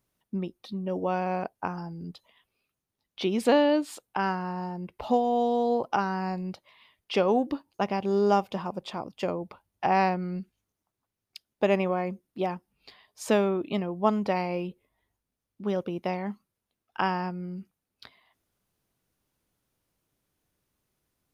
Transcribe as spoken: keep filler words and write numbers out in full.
meet Noah and Jesus and Paul and Job. Like, I'd love to have a chat with Job. Um, but anyway, yeah. So, you know, one day we'll be there. Um,